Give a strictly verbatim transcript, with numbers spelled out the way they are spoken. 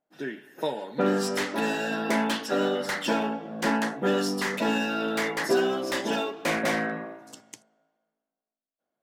three, four. Mister Gill tells a joke. Mister Gill tells a joke.